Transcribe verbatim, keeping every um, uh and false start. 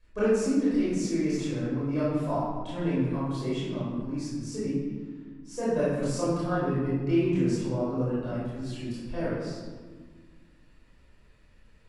But it seemed to take a serious turn when the young fop, turning the conversation on the police of the city, said that for some time it had been dangerous to walk alone at night through the streets of Paris.